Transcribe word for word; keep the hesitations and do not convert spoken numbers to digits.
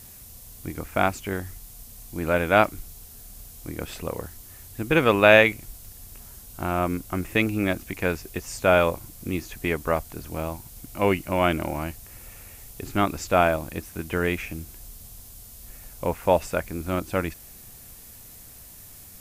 we go faster, we let it up, we go slower. There's a bit of a lag. Um, I'm thinking that's because its style needs to be abrupt as well. Oh, oh, I know why. It's not the style, it's the duration. Oh, false seconds. No, it's already...